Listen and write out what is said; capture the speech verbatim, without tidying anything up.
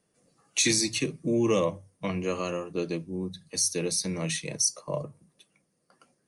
چیزی که او را آنجا قرار داده بود استرس ناشی از کار بود.